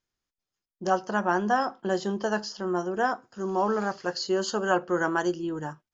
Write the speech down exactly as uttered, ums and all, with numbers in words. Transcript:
D'altra banda, la Junta d'Extremadura promou la reflexió sobre el programari lliure.